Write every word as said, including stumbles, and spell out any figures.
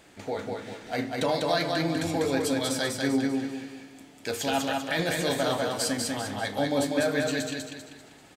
important. I don't like doing toilets unless I do the flap and the fill valve at the same time. I almost never just